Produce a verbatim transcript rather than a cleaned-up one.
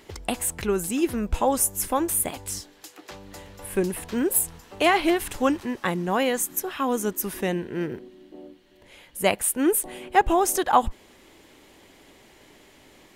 mit exklusiven Posts vom Set. Fünftens, er hilft Hunden, ein neues Zuhause zu finden. Sechstens, er postet auch